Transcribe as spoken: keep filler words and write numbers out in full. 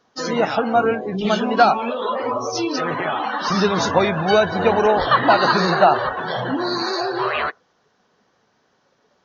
할 말을 읽기만 줍니다. 김재동 씨 거의 무아지경으로 빠졌습니다.